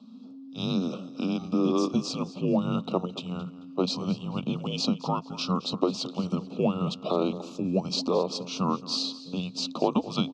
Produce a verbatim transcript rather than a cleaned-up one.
Yeah, and uh, it's, it's an employer coming to you. Basically, that you would, and when you say group insurance, so basically the employer is paying for the staff's insurance needs. Condoms,